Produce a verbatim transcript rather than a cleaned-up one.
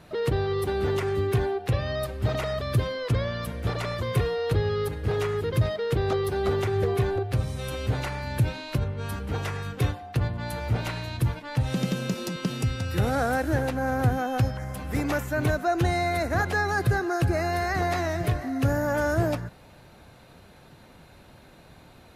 विमसनव में हदवत मगे